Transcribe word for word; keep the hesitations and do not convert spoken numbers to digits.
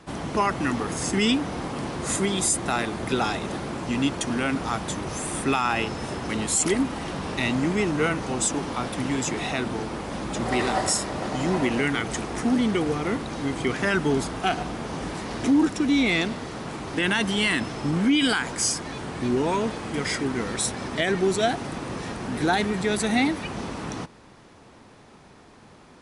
Part number three, freestyle glide. You need to learn how to fly when you swim, and you will learn also how to use your elbow to relax. You will learn how to pull in the water with your elbows up. Pull to the end, then at the end, relax. Roll your shoulders, elbows up, glide with the other hand,